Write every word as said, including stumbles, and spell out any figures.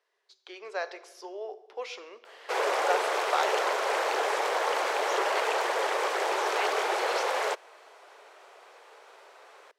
gegenseitig so pushen, dass beide